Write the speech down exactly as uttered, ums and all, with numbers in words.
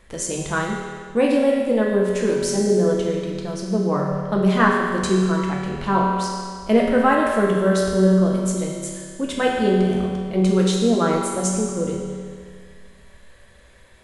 At the same time, regulated the number of troops and the military details of the war on behalf of the two contracting powers, and it provided for diverse political incidents which might be entailed, and to which the alliance thus concluded